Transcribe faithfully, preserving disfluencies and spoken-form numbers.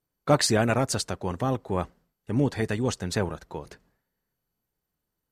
Kaksi aina ratsastakoon valkoa, ja muut heitä juosten seuratkoot.